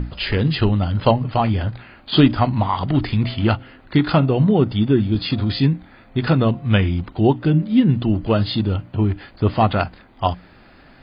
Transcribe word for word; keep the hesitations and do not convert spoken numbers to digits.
全球南方发言，所以他马不停蹄啊，可以看到莫迪的一个企图心，也看到美国跟印度关系的会的发展啊。